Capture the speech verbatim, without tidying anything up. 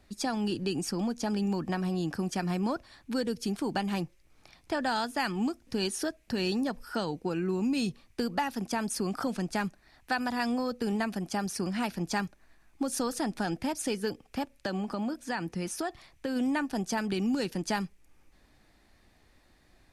trong Nghị định số một trăm lẻ một năm hai nghìn không trăm hai mươi mốt vừa được Chính phủ ban hành. Theo đó, giảm mức thuế suất thuế nhập khẩu của lúa mì từ ba phần trăm xuống không phần trăm và mặt hàng ngô từ năm phần trăm xuống hai phần trăm. Một số sản phẩm thép xây dựng, thép tấm có mức giảm thuế suất từ năm phần trăm đến mười phần trăm.